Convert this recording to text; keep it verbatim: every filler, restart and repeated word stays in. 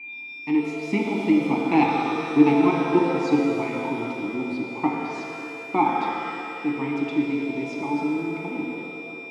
And it's simple things like that, where they might look a certain way according to the rules of Christ, but their brains are too big for their skulls and they're in pain.